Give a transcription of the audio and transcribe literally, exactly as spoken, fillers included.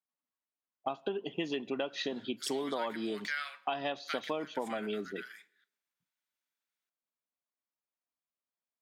After his introduction, he As long told as the I can work audience, out, I have I can suffered for my justify it another music. day.